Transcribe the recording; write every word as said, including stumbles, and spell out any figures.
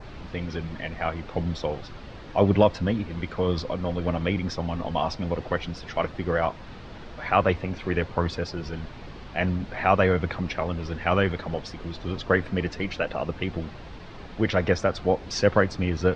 things and, and how he problem solves. I would love to meet him because I normally when I'm meeting someone, I'm asking a lot of questions to try to figure out how they think through their processes and and how they overcome challenges and how they overcome obstacles, because it's great for me to teach that to other people, which I guess that's what separates me, is that